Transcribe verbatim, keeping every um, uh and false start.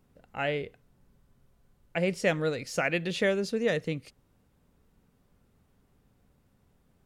I I hate to say I'm really excited to share this with you. I think